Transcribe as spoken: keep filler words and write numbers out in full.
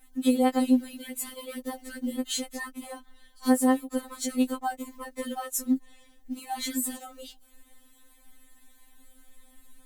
गेल्या काही महिन्यात झालेल्या तंत्रज्ञान क्षेत्रातल्या हजारो कर्मचारी कपातींबद्दल वाचून निराश झालो मी.